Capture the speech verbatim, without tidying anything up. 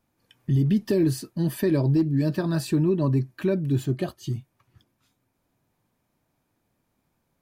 Les Beatles ont fait leurs débuts internationaux dans des clubs de ce quartier.